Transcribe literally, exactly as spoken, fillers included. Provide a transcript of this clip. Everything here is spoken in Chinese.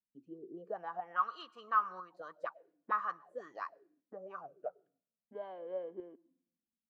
你听，你可能很容易听到母语者讲，那很自然，声音很短，